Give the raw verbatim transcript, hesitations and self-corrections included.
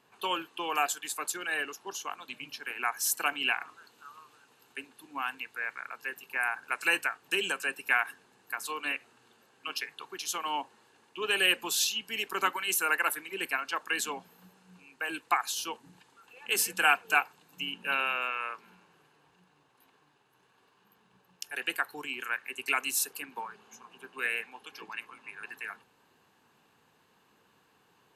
tolto la soddisfazione lo scorso anno di vincere la Stramilano. ventuno anni per l'atleta dell'Atletica Casone Noceto. Qui ci sono due delle possibili protagoniste della gara femminile che hanno già preso un bel passo, e si tratta di uh, Rebecca Corir e di Gladys Kemboy. Sono tutte e due molto giovani, come vedete.